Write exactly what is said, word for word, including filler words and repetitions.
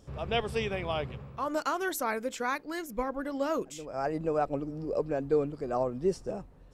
I've never seen anything like it. On the other side of the track lives Barbara DeLoach. I didn't know I was going to open that door and look at all of this stuff.